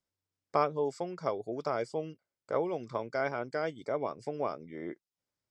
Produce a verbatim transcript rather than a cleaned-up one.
八號風球好大風，九龍塘界限街依家橫風橫雨